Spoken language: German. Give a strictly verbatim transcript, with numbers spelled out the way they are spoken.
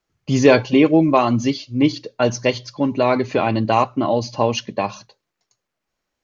Diese Erklärung war an sich nicht als Rechtsgrundlage für einen Datenaustausch gedacht.